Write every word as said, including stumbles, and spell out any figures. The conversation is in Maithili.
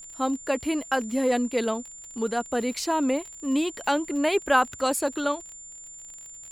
हम कठिन अध्ययन कयलहुँ मुदा परीक्षामे नीक अङ्क नहि प्राप्त कऽ सकलहुँ।